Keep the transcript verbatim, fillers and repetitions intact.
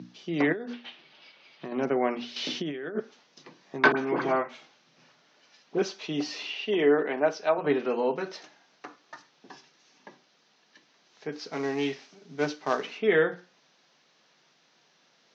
here, and another one here, and then we have this piece here, and that's elevated a little bit. Fits underneath this part here.